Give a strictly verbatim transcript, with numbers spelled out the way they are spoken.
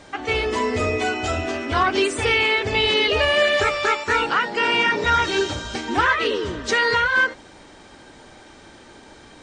Naughty से मिले आ गया naughty naughty चला